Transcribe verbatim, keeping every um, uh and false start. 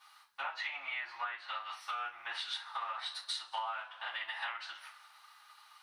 Thirteen years later, the third Missus Hurst survived and inherited